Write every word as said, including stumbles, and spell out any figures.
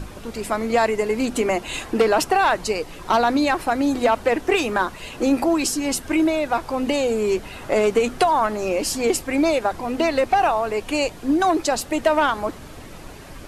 Tutti i familiari delle vittime della strage, alla mia famiglia per prima, in cui si esprimeva con dei, eh, dei toni e si esprimeva con delle parole che non ci aspettavamo.